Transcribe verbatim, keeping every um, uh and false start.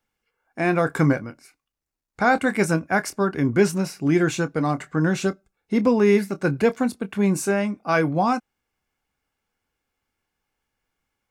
and our commitments. Patrick is an expert in business, leadership, and entrepreneurship. He believes that the difference between saying, I want,